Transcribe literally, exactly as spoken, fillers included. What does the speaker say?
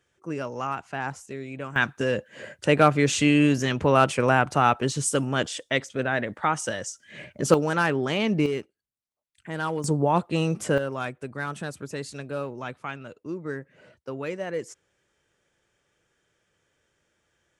a lot faster. You don't have to take off your shoes and pull out your laptop. It's just a much expedited process. And so when I landed and I was walking to like the ground transportation to go like find the Uber, the way that it's